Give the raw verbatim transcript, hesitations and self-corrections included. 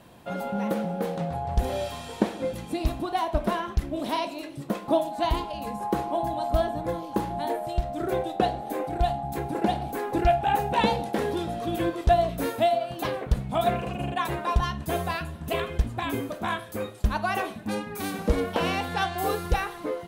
Se puder tocar um reggae com jazz, uma coisa mais assim, tudo bem, tudo bem, tudo bem, tudo bem, hey, agora